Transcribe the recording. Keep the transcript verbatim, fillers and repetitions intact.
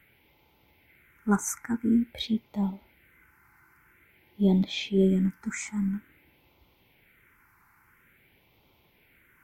laskavý přítel, jenž je jen tušen.